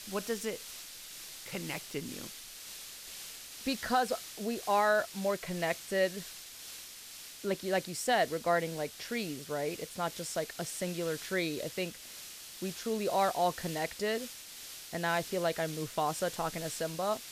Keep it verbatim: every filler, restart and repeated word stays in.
what does it connect in you? Because we are more connected, like you, like you said, regarding like trees, right? It's not just like a singular tree. I think we truly are all connected. And now I feel like I'm Mufasa talking to Simba.